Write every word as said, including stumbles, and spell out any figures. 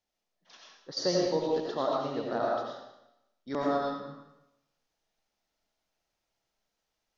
The same book that taught me about your